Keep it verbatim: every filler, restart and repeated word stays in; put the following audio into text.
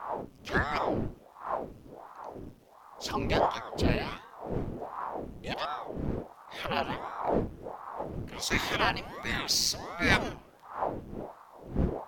성경학자야. 하나님. 그래서 하나님 말씀이야.